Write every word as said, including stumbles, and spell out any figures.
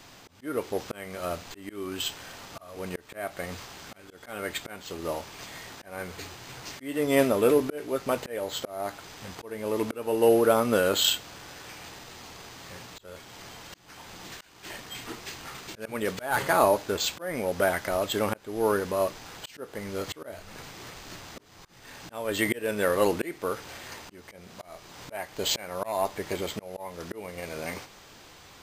beautiful thing uh, to use uh, when you're tapping. They're kind of expensive though. And I'm feeding in a little bit with my tailstock and putting a little bit of a load on this. Uh, and then when you back out, the spring will back out, so you don't have to worry about stripping the thread. Now as you get in there a little deeper, you can uh, back the center off because it's no longer doing anything.